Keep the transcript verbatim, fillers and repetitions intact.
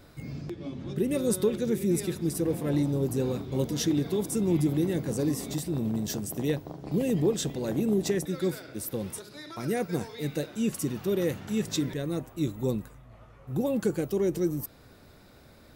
Примерно столько же финских мастеров раллийного дела. Латыши и литовцы, на удивление, оказались в численном меньшинстве. Ну и больше половины участников – эстонцы. Понятно, это их территория, их чемпионат, их гонка. Гонка, которая традиционно